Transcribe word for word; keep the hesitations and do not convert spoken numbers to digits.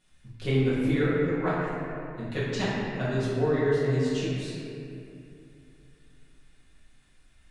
came the fear of the wrath and contempt of his warriors and his chiefs.